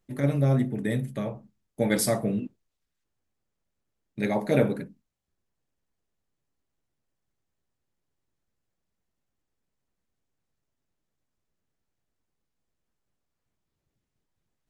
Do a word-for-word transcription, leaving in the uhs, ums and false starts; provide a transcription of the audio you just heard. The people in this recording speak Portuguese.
Eu quero andar ali por dentro e tal, conversar com um. Legal pra caramba, cara.